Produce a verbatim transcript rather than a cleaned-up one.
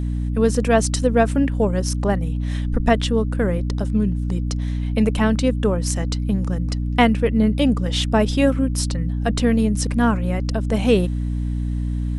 It was addressed to the Reverend Horace Glennie, perpetual curate of Moonfleet, in the county of Dorset, England, and written in English by Hugh Rootston, attorney in signariat of The Hague.